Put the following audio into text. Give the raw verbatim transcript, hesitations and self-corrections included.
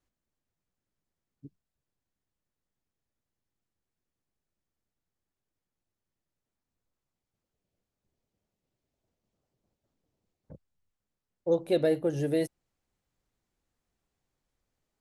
Ok, bah écoute, je vais